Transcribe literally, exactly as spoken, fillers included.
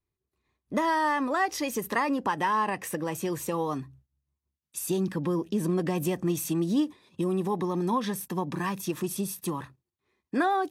«Да, младшая сестра не подарок», — согласился он. Сенька был из многодетной семьи, и у него было множество братьев и сестер. Но